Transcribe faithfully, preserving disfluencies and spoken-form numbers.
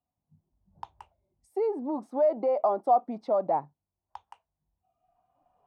Six books wey dey on top each other.